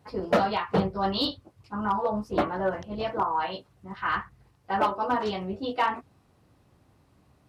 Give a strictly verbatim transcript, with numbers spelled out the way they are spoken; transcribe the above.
ถึงเราอยากเรียนตัวนี้น้องๆลงสีมาเลยให้เรียบร้อยนะคะแล้วเราก็มาเรียนวิธีการ